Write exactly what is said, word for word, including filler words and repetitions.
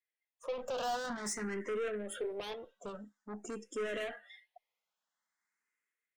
Fue enterrado en el cementerio musulmán de Bukit Kiara